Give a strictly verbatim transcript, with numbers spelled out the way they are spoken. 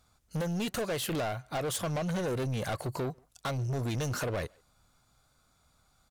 नोंनि थगायसुला आरो सनमान होनो रोङि आखुखौ आं मुगैनो ओंखारबाय।